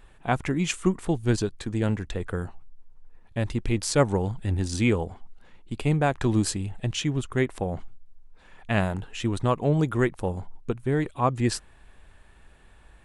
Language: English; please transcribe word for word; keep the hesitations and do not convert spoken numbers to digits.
after each fruitful visit to the undertaker. And he paid several in his zeal. He came back to Lucy, and she was grateful. And she was not only grateful, but very obvious